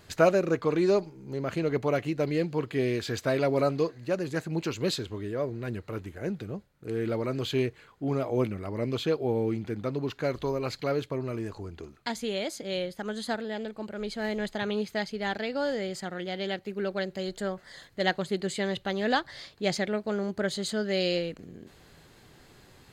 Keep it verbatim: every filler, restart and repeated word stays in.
Está de recorrido, me imagino que por aquí también, porque se está elaborando ya desde hace muchos meses, porque lleva un año prácticamente, ¿no? Eh, elaborándose una, o bueno, elaborándose o intentando buscar todas las claves para una ley de juventud. Así es, eh, estamos desarrollando el compromiso de nuestra ministra Sira Rego de desarrollar el artículo cuarenta y ocho de la Constitución española y hacerlo con un proceso de